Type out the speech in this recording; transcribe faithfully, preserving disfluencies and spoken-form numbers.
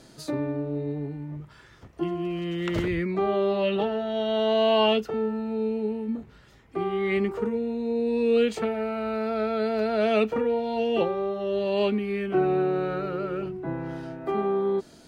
sum immolatum in cruce promine